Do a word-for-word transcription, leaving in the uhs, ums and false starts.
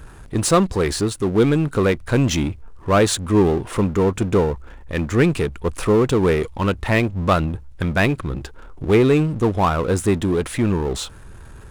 In some places, the women collect kanji, rice gruel, from door to door and drink it or throw it away on a tank bund embankment, wailing the while as they do at funerals.